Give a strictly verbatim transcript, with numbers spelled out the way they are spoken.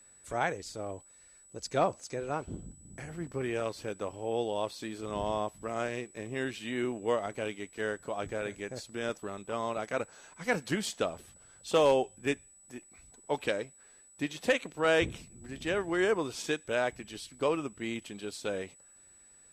Friday, so let's go. Let's get it on. Everybody else had the whole off season off, right? And here's you. Where I got to get Garrett Cole, I got to get Smith, Rondon. I got to, I got to do stuff. So did, did, okay. Did you take a break? Did you ever? Were you able to sit back? Did you just go to the beach and just say,